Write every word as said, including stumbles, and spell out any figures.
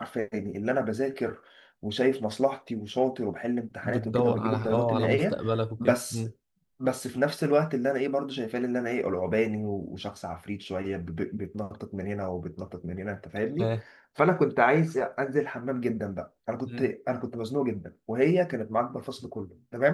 عارفاني اللي انا بذاكر وشايف مصلحتي وشاطر وبحل امتحانات وكده بتدور وبجيب على الدرجات اه على النهائيه. مستقبلك وكده. بس مم. بس في نفس الوقت اللي انا ايه برضه شايفاني اللي انا ايه قلعباني وشخص عفريت شويه ب- ب- بيتنطط من هنا وبيتنطط من هنا، انت فاهمني. فاهم. فانا كنت عايز انزل الحمام جدا بقى، انا كنت مم. انا كنت مزنوق جدا، وهي كانت معاك بالفصل كله تمام.